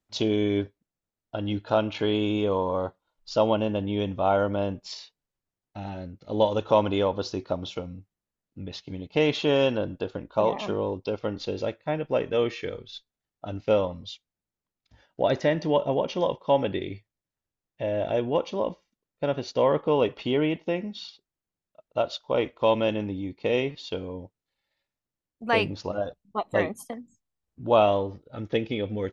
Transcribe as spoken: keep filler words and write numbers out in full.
to a new country or someone in a new environment. And a lot of the comedy obviously comes from miscommunication and different Yeah. cultural differences. I kind of like those shows and films. What I tend to wa I watch a lot of comedy. Uh, I watch a lot of kind of historical, like period things. That's quite common in the U K. So Like things like what, for like instance? well, I'm thinking of more